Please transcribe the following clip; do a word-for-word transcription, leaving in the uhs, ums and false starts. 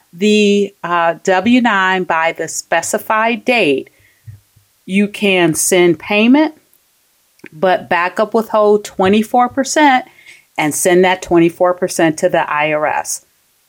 the uh, W nine by the specified date, you can send payment, but backup withhold twenty-four percent and send that twenty-four percent to the I R S.